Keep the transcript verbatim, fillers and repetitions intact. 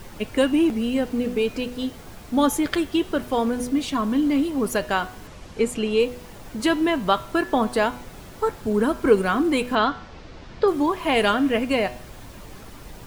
کبھی بھی اپنے بیٹے کی موسیقی کی پرفارمنس میں شامل نہیں ہو سکا، اس لیے جب میں وقت پر پہنچا اور پورا پروگرام دیکھا تو وہ حیران رہ گیا۔